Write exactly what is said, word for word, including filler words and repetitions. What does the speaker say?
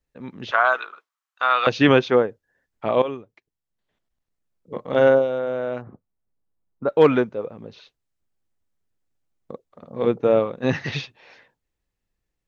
مش عارف. آه، غشيمة شوية. هقول لك. آه... لا، قول لي انت بقى، ماشي. وانت.